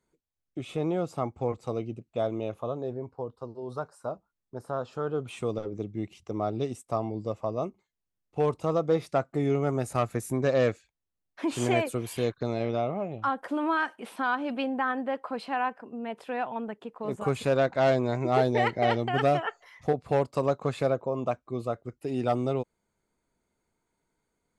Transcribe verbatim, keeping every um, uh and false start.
Üşeniyorsan portala gidip gelmeye falan, evin portalı uzaksa, mesela şöyle bir şey olabilir büyük ihtimalle İstanbul'da falan. Portala beş dakika yürüme mesafesinde ev. Şimdi Şey, metrobüse yakın evler var ya. aklıma sahibinden de koşarak metroya on dakika E, uzaklıkta. koşarak, aynen aynen aynen. Bu da po- portala koşarak on dakika uzaklıkta ilanlar